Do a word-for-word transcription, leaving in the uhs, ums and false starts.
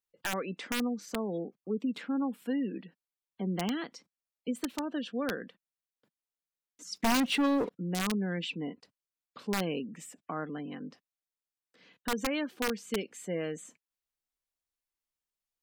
our eternal soul with eternal food, and that is the Father's Word. Spiritual malnourishment plagues our land. Hosea four six says,